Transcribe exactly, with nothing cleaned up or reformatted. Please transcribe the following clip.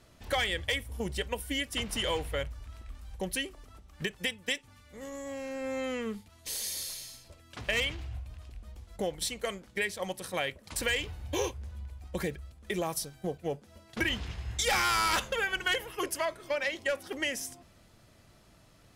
Kan je hem? Even goed. Je hebt nog vier T N T over. Komt-ie? Dit, dit, dit. Mm. Eén. Kom, misschien kan ik deze allemaal tegelijk. Twee. Oh. Oké, okay, de laatste. Kom op, kom op. Drie. Ja! We hebben hem even goed, terwijl ik er gewoon eentje had gemist.